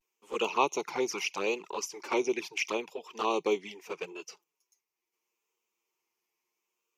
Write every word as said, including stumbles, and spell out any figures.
wurde harter Kaiserstein aus dem Kaiserlichen Steinbruch nahe bei Wien verwendet.